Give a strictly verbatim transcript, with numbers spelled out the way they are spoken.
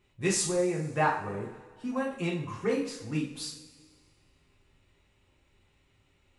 This way and that way he went in great leaps.